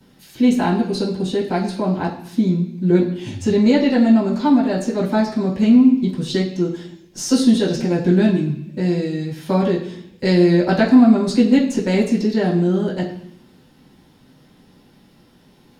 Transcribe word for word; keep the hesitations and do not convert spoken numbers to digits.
fleste andre på sådan et projekt faktisk får en ret fin løn. Så det er mere det der med, når man kommer dertil, hvor der faktisk kommer penge i projektet, så synes jeg, der skal være belønning øh, for det. Øh, og der kommer man måske lidt tilbage til det der med, at